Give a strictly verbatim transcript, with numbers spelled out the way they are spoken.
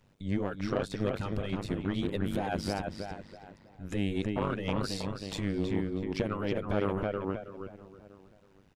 you are trusting the company to reinvest the earnings to generate a better